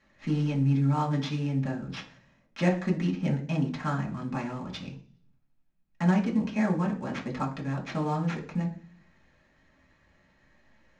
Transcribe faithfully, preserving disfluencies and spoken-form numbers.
Fee and meteorology and those. Jeff could beat him any time on biology. And I didn't care what it was they talked about so long as it connected.